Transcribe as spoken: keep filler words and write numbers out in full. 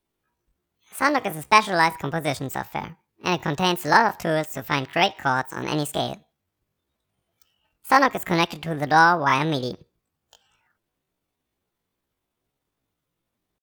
Sonic is a specialized composition software, and it contains a lot of tools to find great chords on any scale. Sonic is connected to the D A W via MIDI.